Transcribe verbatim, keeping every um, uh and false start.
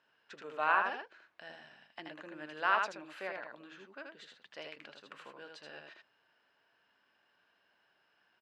te bewaren. Uh, en dan kunnen we het later nog verder onderzoeken. Dus dat betekent dat we bijvoorbeeld... Uh,